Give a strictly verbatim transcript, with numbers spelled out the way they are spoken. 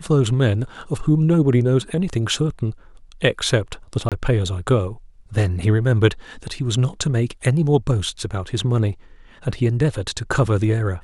for those men of whom nobody knows anything certain, except that I pay as I go." Then he remembered that he was not to make any more boasts about his money, and he endeavoured to cover the error.